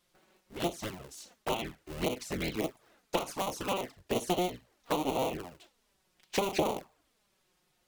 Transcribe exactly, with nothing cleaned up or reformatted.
Wir sehen uns beim nächsten Video. Das war's soweit. Bis dahin. Ciao, ciao.